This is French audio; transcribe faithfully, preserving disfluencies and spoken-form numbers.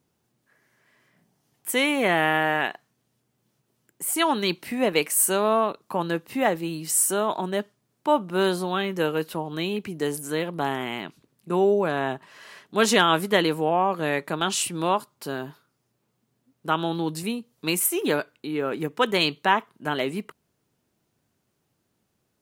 Tu sais, euh, si on n'est plus avec ça, qu'on n'a plus à vivre ça, on n'a pas besoin de retourner puis de se dire, ben, go, euh, moi j'ai envie d'aller voir euh, comment je suis morte euh, dans mon autre vie. Mais s'il n'y a, y a, y a pas d'impact dans la vie